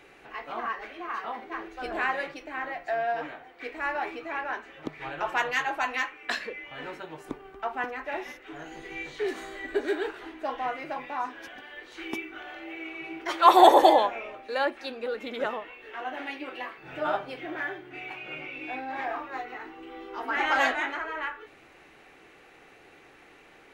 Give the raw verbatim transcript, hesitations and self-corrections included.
อธิษฐานอธิษฐานอธิษฐานคิดท่าด้วยคิดท่าด้วยเออคิดท่าก่อนคิดท่าก่อนเอาฟันงัดเอาฟันงัดขอให้โลกสงบสุขเอาฟันงัดด้วยส่งต่อสิส่งต่อโอ้เลิกกินกันเลยทีเดียวเอาแล้วทำไมหยุดล่ะโจ้หยิบขึ้นมาเออเอาอะไรเนี่ยเอาไม้เปิดน่ารัก